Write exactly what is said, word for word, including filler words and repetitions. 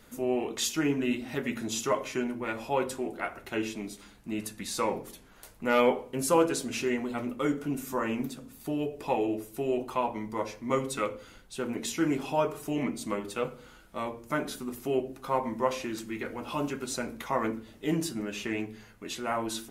for extremely heavy construction where high torque applications need to be solved. Now, inside this machine we have an open framed four pole, four carbon brush motor, so we have an extremely high performance motor. Uh, thanks to the four carbon brushes we get one hundred percent current into the machine, which allows